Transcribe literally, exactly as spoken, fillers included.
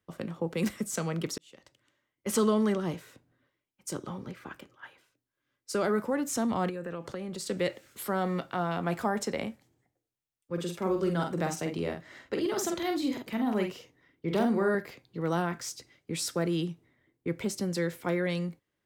and hoping that someone gives a shit. It's a lonely life. It's a lonely fucking life. So I recorded some audio that I'll play in just a bit from uh, my car today, which is probably not the best idea. But you know, sometimes you kind of like, you're done work, you're relaxed, you're sweaty, your pistons are firing,